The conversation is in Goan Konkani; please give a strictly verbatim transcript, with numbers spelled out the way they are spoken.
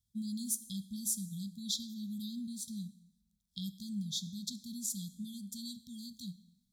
मनीस आपले सगळे पयशे वगडावन बसला. आतां नशिबाची तरी साथ मेळत जाल्यार पळयता.